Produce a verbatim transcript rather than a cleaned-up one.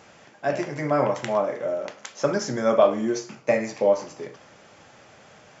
I think I think mine was more like uh something similar but we used tennis balls instead